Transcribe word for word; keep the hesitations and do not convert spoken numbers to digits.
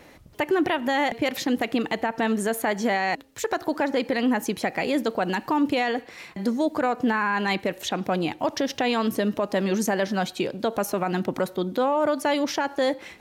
Tak naprawdę pierwszym takim etapem w zasadzie w przypadku każdej pielęgnacji psiaka jest dokładna kąpiel, dwukrotna, najpierw w szamponie oczyszczającym, potem już w zależności dopasowanym po prostu do rodzaju szaty,